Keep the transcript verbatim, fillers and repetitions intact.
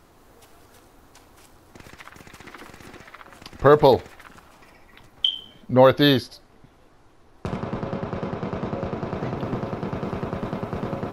Purple. Northeast.